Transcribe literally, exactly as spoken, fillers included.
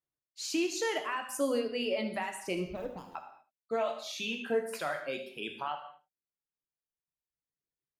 She should absolutely invest in K-pop. Girl, she could start a K-pop